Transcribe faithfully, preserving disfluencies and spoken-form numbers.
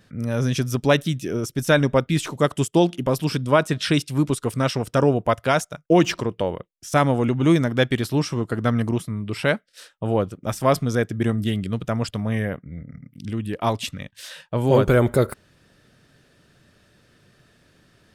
значит, заплатить специальную подписочку «Кактус Толк» и послушать двадцать шесть выпусков нашего второго подкаста. Очень крутого. Сам его люблю, иногда переслушиваю, когда мне грустно на душе. Вот. А с вас мы за это берем деньги. Ну, потому что мы люди алчные. Вот. Он прям как...